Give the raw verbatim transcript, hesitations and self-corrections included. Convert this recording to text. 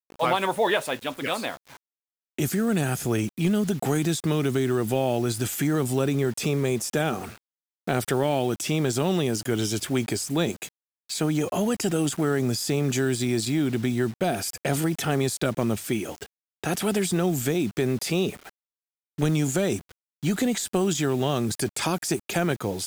Oh, my number four. Yes, I jumped the yes. gun there. If you're an athlete, you know the greatest motivator of all is the fear of letting your teammates down. After all, a team is only as good as its weakest link. So you owe it to those wearing the same jersey as you to be your best every time you step on the field. That's why there's no vape in team. When you vape, you can expose your lungs to toxic chemicals